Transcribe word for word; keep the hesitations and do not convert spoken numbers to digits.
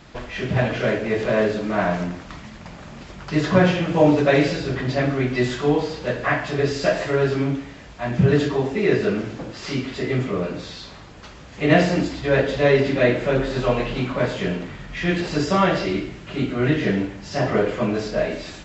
should penetrate the affairs of man. This question forms the basis of contemporary discourse that activist secularism and political theism seek to influence. In essence, today's debate focuses on the key question: should society keep religion separate from the state?